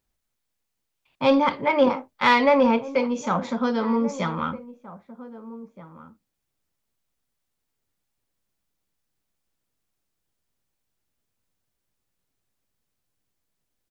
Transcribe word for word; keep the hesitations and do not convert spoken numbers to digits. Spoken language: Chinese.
哎，那那你还啊，那你还记得你小时候的梦想吗？